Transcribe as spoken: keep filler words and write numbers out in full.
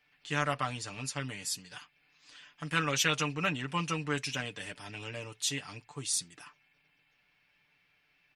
기하라 방위상은 설명했습니다. 한편 러시아 정부는 일본 정부의 주장에 대해 반응을 내놓지 않고 있습니다.